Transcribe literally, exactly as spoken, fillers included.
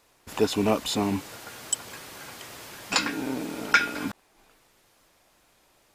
Lift this one up some.